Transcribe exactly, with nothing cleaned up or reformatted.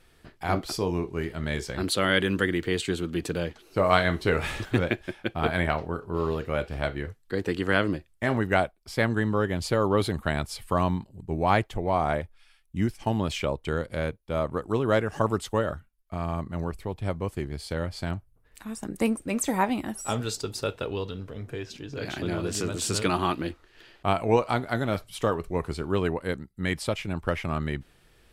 Absolutely amazing. I'm sorry I didn't bring any pastries with me today. So I am too. uh, anyhow, we're we're really glad to have you. Great. Thank you for having me. And we've got Sam Greenberg and Sarah Rosenkrantz from the Y to Y Youth Homeless Shelter at uh, really right at Harvard Square. Um, and we're thrilled to have both of you, Sarah, Sam. Awesome. Thanks Thanks for having us. I'm just upset that Will didn't bring pastries, actually. Yeah, I know. This is, this is going to haunt me. Uh, well, I'm, I'm going to start with Will because it really it made such an impression on me.